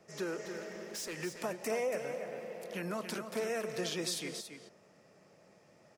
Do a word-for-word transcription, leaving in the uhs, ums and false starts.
De, c'est le pater, le Notre Père de Jésus.